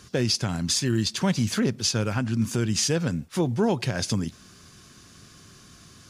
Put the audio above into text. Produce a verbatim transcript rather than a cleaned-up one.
Spacetime Series twenty-three, Episode one hundred thirty-seven, for broadcast on the